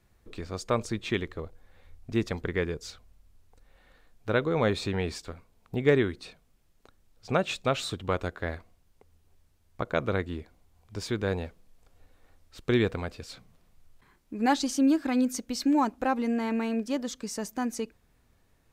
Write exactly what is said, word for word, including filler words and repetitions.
со станции Челиково. Детям пригодятся. Дорогое мое семейство, не горюйте. Значит, наша судьба такая. Пока, дорогие. До свидания. С приветом, отец. В нашей семье хранится письмо, отправленное моим дедушкой со станции